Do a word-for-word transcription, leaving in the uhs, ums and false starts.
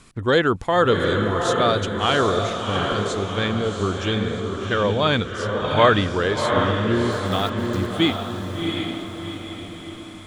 The greater part of them were Scotch-Irish from Pennsylvania, Virginia, or Carolinas, a hardy race who knew not defeat.